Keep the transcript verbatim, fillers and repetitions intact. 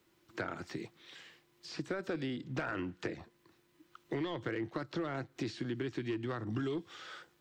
Si tratta di Dante, un'opera in quattro atti sul libretto di Edouard Bleu,